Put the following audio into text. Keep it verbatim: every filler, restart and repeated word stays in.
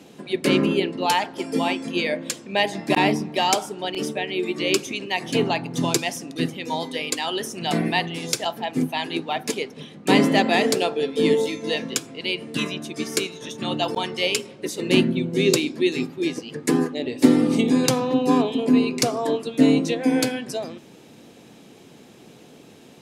Your baby in black and white gear. Imagine guys and gals and money spent every day, treating that kid like a toy, messing with him all day. Now listen up, imagine yourself having a family, wife, kids. Minus that by the number of years you've lived it. It ain't easy to be seated, just know that one day this will make you really, really queasy. And if you don't wanna be called a major dumb